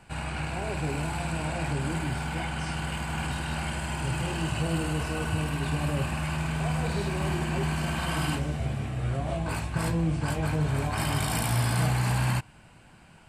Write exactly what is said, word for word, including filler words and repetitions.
all the while, all the windy struts, the things holding this airplane together, all of them on the outside of the airplane. They're all exposed, all those wires.